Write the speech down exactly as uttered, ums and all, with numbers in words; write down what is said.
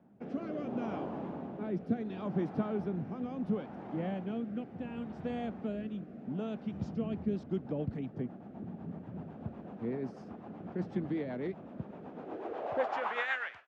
Try one now. Now he's taken it off his toes and hung on to it. Yeah, no knockdowns there for any lurking strikers. Good goalkeeping. Here's Christian Vieri. Christian Vieri.